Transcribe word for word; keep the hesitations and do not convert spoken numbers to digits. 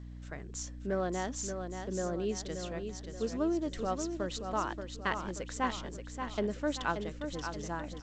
France. Milaness, the Milanese district, was Louis the twelfth's first thought at his accession, and the first object of his desire.